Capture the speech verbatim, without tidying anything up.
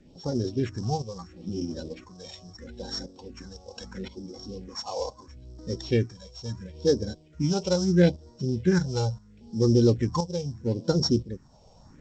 cual es de este modo la familia, los colegios, las casas, coches, la hipoteca, la jubilación, los ahorros, etcétera, etcétera, etcétera. Y otra vida interna donde lo que cobra importancia y